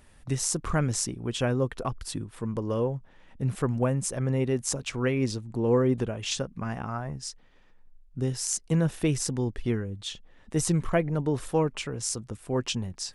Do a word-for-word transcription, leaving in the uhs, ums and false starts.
This supremacy which I looked up to from below, and from whence emanated such rays of glory that I shut my eyes, this ineffaceable peerage, this impregnable fortress of the fortunate,